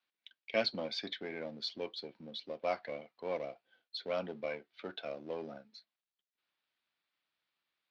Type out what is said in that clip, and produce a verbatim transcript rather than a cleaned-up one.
Kasma is situated on the slopes of Moslavačka Gora, surrounded by fertile lowlands.